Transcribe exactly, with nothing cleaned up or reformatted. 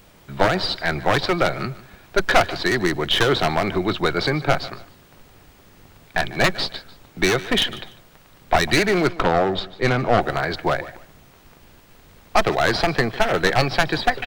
Voice and voice alone, the courtesy we would show someone who was with us in person. And next, be efficient by dealing with calls in an organized way. Otherwise, something thoroughly unsatisfactory